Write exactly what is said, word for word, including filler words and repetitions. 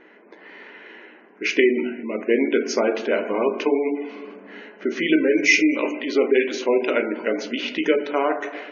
Wir stehen im Advent, der Zeit der Erwartung. Für viele Menschen auf dieser Welt ist heute ein ganz wichtiger Tag.